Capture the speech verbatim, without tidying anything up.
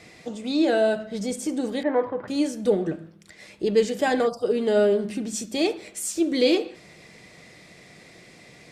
Aujourd'hui, euh, je décide d'ouvrir une entreprise d'ongles. Et ben, je vais faire une, entre- une, une publicité ciblée